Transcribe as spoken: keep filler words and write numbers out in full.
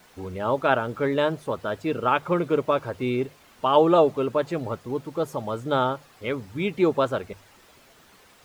गुन्यांवकारांकडल्यान स्वताची राखण करपाखातीर पावलां उखलपाचें म्हत्व तुका समजना हें वीट येवपासारकें.